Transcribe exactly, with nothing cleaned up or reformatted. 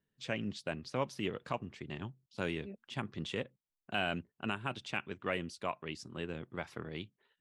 changed then? So obviously you're at Coventry now, so you're yeah. Championship. Um, and I had a chat with Graham Scott recently, the referee,